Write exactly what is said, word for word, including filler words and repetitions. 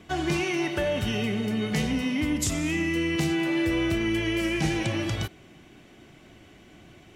你背影离去。